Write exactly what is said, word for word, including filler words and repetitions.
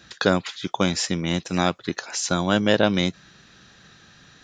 campo de conhecimento na aplicação é meramente